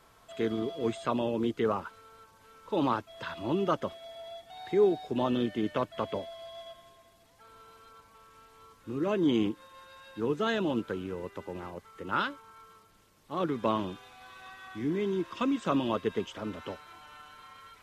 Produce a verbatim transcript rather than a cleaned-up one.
つけるお日様を見ては困ったもんだと手をこまぬいていたったと。村に与左衛門という男がおってな、ある晩夢に神様が出てきたんだと。